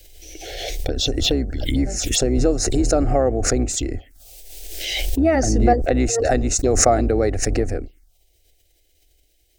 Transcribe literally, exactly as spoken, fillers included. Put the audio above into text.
But so, so you've so he's obviously he's done horrible things to you. Yes, and you, but and you and you still find a way to forgive him.